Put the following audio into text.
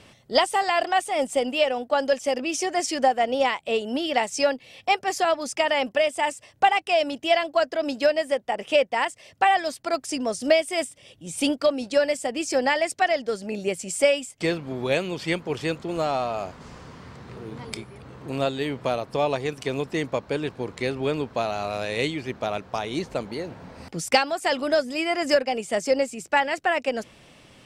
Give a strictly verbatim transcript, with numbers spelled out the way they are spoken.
Las alarmas se encendieron cuando el Servicio de Ciudadanía e Inmigración empezó a buscar a empresas para que emitieran cuatro millones de tarjetas para los próximos meses y cinco millones adicionales para el dos mil dieciséis. Que es bueno, cien por ciento una, una ley para toda la gente que no tiene papeles, porque es bueno para ellos y para el país también. Buscamos a algunos líderes de organizaciones hispanas para que nos